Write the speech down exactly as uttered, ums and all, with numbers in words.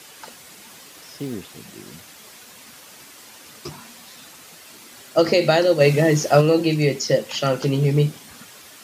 Seriously, dude. Okay, by the way, guys, I'm gonna give you a tip. Sean, can you hear me?